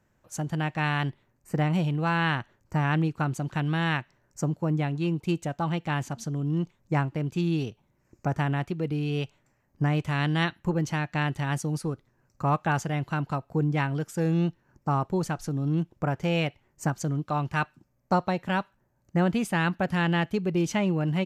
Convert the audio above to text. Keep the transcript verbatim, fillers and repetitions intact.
สันทนาการแสดงให้เห็นว่าทหารมีความสำคัญมากสมควรอย่างยิ่งที่จะต้องให้การสนับสนุนอย่างเต็มที่ประธานาธิบดีในฐานะผู้บัญชาการทหารสูงสุดขอกล่าวแสดงความขอบคุณอย่างลึกซึ้งต่อผู้สนับสนุนประเทศสนับสนุนกองทัพต่อไปครับในวันที่สามประธานาธิบดีไช่อิงเหวินให้